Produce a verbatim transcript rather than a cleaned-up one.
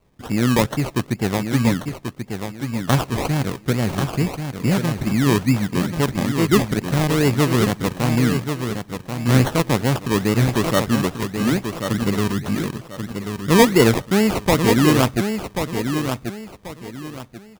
și îmbătiți pe câteva cuvinte. Astă seară, pe la zece, ea va primi o vizită importantă despre care vă voi raporta mâine. Maestatea voastră de rândă să aducă codene, între lor Dio. În loc de răspuns, poate lura pe